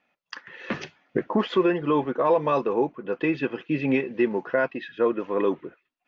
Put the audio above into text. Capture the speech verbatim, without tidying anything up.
We koesterden geloof ik allemaal de hoop dat deze verkiezingen democratisch zouden verlopen.